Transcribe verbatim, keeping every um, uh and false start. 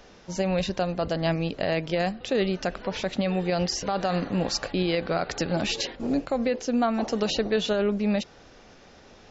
Zajmuję się tam badaniami E E G, czyli tak powszechnie mówiąc badam mózg i jego aktywność. My kobiety mamy to do siebie, że lubimy